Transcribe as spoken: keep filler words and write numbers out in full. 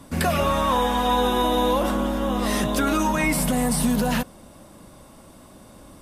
Go through the wastelands, through the